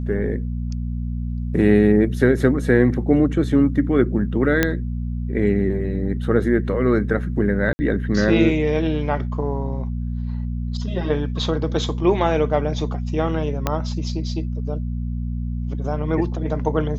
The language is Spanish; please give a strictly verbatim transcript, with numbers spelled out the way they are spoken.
Este, eh, se, se- se enfocó mucho hacia un tipo de cultura, eh, pues ahora sí, de todo lo del tráfico ilegal y al final, Sí, el narco. Sí, el, sobre todo Peso Pluma, de lo que habla en sus canciones y demás. Sí, sí, sí, total. Es verdad, no me gusta a mí tampoco el